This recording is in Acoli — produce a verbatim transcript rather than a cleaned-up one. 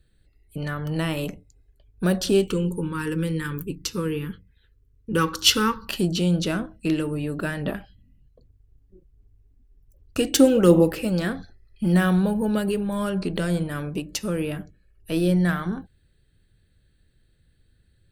i nam Nile ma tye tung kumalo me nam Victoria dok cok ki Jinja i lobo Uganda. Ki tung lobo Kenya, nam mogo ma gimol gidonjo i nam Victoria aye nam